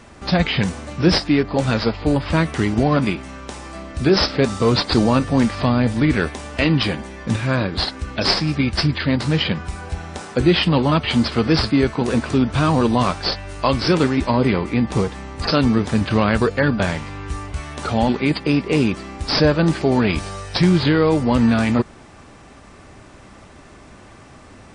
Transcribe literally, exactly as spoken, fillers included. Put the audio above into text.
Protection: this vehicle has a full factory warranty. This Fit boasts a one point five liter engine and has a C V T transmission. Additional options for this vehicle include power locks, auxiliary audio input, sunroof and driver airbag. Call eight eight eight, seven four eight, two zero one nine or